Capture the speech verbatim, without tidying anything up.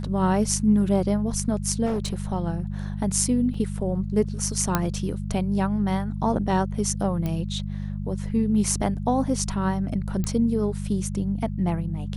Advice Noureddin was not slow to follow, and soon he formed a little society of ten young men all about his own age, with whom he spent all his time in continual feasting and merrymaking.